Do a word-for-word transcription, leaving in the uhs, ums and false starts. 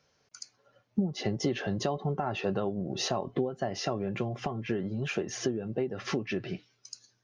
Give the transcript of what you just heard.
目前继承交通大学的武校多在校园中放置饮水思源杯的复制品。